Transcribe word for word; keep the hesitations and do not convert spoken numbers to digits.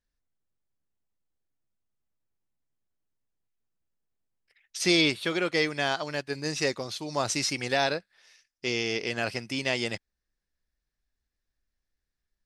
Sí, yo creo que hay una, una tendencia de consumo así similar eh, en Argentina y en